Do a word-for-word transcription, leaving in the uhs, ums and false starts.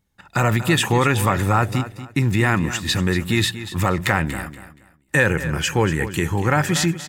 Αραβικές χώρες, Βαγδάτη, Ινδιάνους της Αμερικής, Βαλκάνια. Έρευνα, σχόλια και ηχογράφηση